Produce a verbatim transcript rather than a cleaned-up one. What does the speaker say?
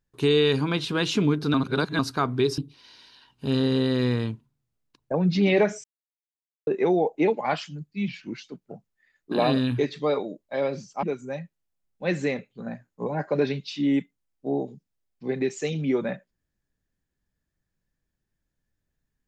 Porque realmente mexe muito, né, na nossa cabeça. É, É um dinheiro assim, eu, eu acho muito injusto, pô. Lá, é, porque, tipo, é o- é as áreas, né? Um exemplo, né? Lá quando a gente por vender cem mil, né?